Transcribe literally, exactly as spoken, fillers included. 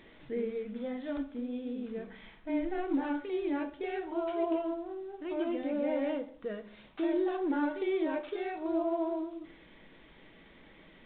c'est bien gentil. Elle a marié à Pierrot, regrette, elle a marié à Pierrot.